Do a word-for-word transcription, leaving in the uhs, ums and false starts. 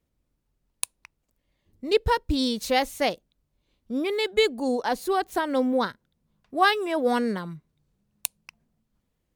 Nnipa pii kyerɛ sɛ nwene bi gu asuotanɔ mu a wɔnnwe wɔn nam.